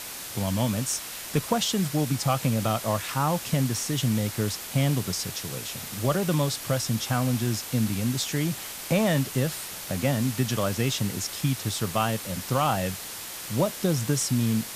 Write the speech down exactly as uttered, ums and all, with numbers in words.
Well, moments. The questions we'll be talking about are how can decision makers handle the situation? What are the most pressing challenges in the industry? And if, again, digitalization is key to survive and thrive, what does this mean